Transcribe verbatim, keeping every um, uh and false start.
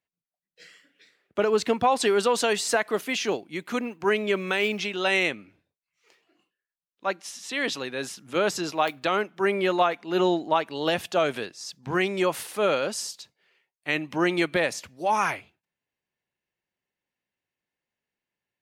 But it was compulsory. It was also sacrificial. You couldn't bring your mangy lamb. Like, seriously, there's verses like, don't bring your like little like leftovers. Bring your first and bring your best. Why?